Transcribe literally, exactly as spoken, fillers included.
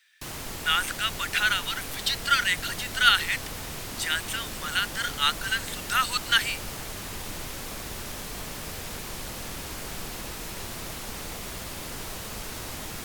Nazca पठारावर विचित्र रेखाचित्र आहेत ज्याचं मला तर आकलन सुद्धा होत नाही.